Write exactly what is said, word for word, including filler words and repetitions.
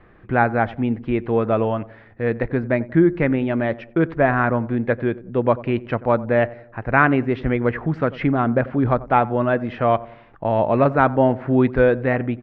plázás mindkét oldalon, de közben kőkemény a meccs, ötvenhárom büntetőt dob a két csapat, de hát ránézésre még vagy húszat simán befújhattál volna, ez is a, a, a lazábban fújt derbi